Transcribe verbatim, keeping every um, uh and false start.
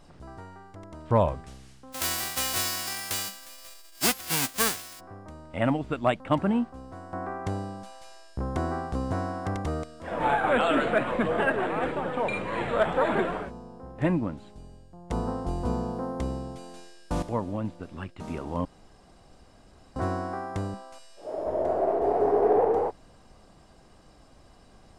Frog. Animals that like company? Penguins. Or ones that like to be alone.